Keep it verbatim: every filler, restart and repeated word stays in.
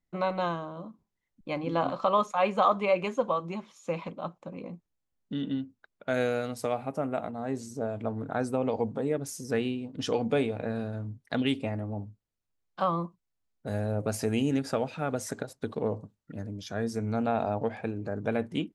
إن أنا يعني إمم، لأ إمم. خلاص عايزة أقضّي أجازة باقضّيها في الساحل أكتر يعني. إمم، إمم. آآ أنا صراحةً لأ، أنا عايز لو عايز دولة أوروبية بس زي مش أوروبية آآ أمريكا يعني عمومًا. آه. آآ بس دي نِفْسي أروحها بس كاستقرار، يعني مش عايز إن أنا أروح ال البلد دي